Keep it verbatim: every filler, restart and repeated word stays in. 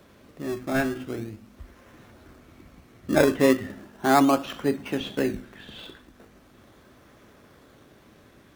Dear friends, we noted how much Scripture speaks